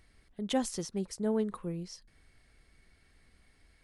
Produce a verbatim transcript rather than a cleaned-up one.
and justice makes no inquiries.